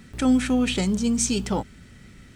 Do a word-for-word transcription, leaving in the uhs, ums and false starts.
中枢神经系统。